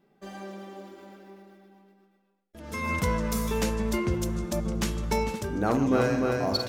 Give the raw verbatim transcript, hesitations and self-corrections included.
நம்ம